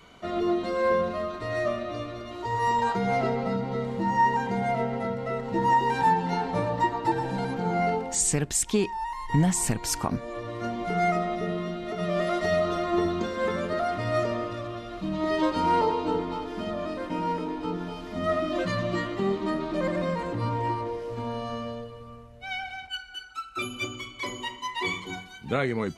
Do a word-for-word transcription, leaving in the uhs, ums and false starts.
Srpski na srpskom. Dragi moji